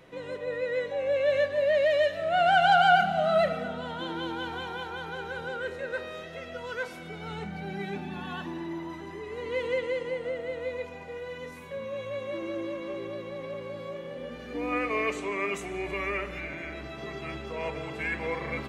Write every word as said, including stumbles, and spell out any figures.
Sulle souvenir d'un tabou timore